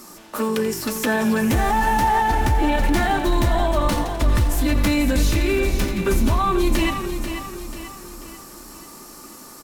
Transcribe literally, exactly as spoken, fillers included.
Колись усе мене, як не було, сліпі дощі, безмовні діти.